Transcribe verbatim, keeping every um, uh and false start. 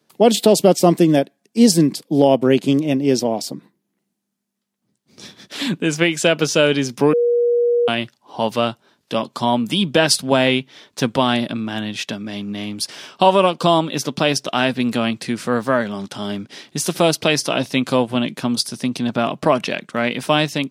Why don't you tell us about something that isn't law-breaking and is awesome? This week's episode is brought by Hover dot com, the best way to buy and manage domain names. Hover dot com is the place that I've been going to for a very long time. It's the first place that I think of when it comes to thinking about a project, right? If I think